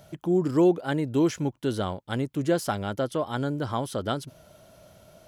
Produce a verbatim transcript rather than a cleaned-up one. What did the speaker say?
ही कूड रोग आनी दोश मुक्त जावं आनी तुज्या सांगाताचो आनंद हांव सदांच